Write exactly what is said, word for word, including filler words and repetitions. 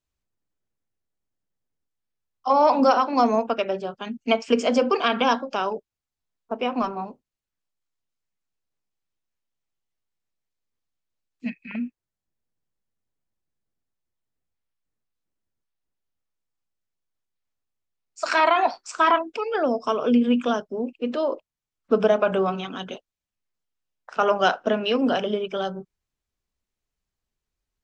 Oh enggak, aku nggak mau pakai bajakan. Netflix aja pun ada, aku tahu. Tapi aku nggak mau. Mm-mm. Sekarang, sekarang pun loh, kalau lirik lagu itu beberapa doang yang ada. Kalau nggak premium, nggak ada lirik lagu.